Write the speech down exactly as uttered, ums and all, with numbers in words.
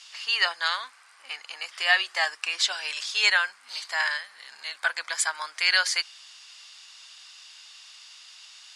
elegidos, ¿no? En, en este hábitat que ellos eligieron, en, esta, en el Parque Plaza Montero, sé